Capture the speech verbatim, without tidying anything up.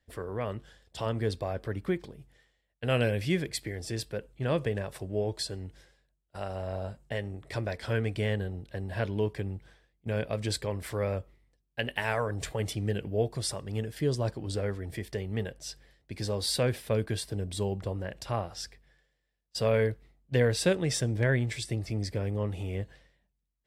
for a run, time goes by pretty quickly. And I don't know if you've experienced this, but, you know, I've been out for walks and uh, and come back home again and, and had a look, and, you know, I've just gone for a an hour and twenty minute walk or something, and it feels like it was over in fifteen minutes because I was so focused and absorbed on that task. So there are certainly some very interesting things going on here.